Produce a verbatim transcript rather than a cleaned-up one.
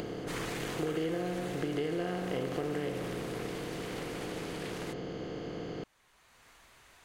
Modena, Biddella, and Conrad.